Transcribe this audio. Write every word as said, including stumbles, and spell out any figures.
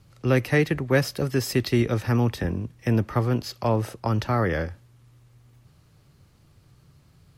Located west of the city of Hamilton in the province of Ontario.